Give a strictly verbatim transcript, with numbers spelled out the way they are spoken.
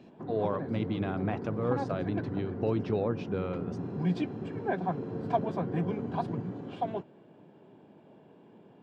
or maybe in a metaverse. I've interviewed Boy George, the 우리 집 주변에도 한 스타벅스 한 네 군, 다섯 군 수상모